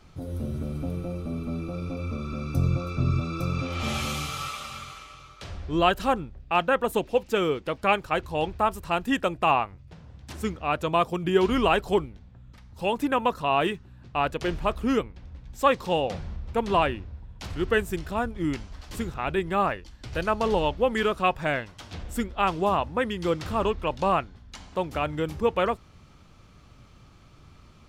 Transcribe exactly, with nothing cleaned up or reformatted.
หลายท่านอาจได้ประสบพบเจอกับการขายของตามสถานที่ต่างๆซึ่งอาจจะมาคนเดียวหรือหลายคนของที่นำมาขายอาจจะเป็นพระเครื่องสร้อยคอกำไลหรือเป็นสินค้าอื่นซึ่งหาได้ง่ายแต่นำมาหลอกว่ามีราคาแพงซึ่งอ้างว่าไม่มีเงินค่ารถกลับบ้านต้องการเงินเพื่อไปรัก